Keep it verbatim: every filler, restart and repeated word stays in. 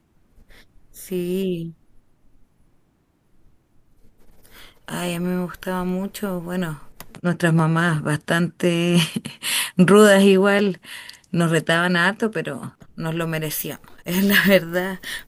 Sí, ay, a mí me gustaba mucho, bueno, nuestras mamás bastante rudas igual, nos retaban harto, pero nos lo merecíamos, es la verdad,